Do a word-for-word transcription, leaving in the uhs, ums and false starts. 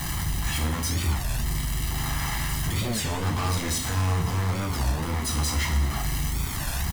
Ich war ganz sicher. Ich ließ Joanna Basilisk permanent ohne Erdhauer ins Wasser schwimmen.